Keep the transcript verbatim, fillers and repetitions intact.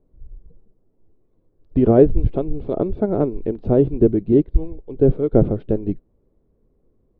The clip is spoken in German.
Die Reisen standen von Anfang an im Zeichen der Begegnung und der Völkerverständigung.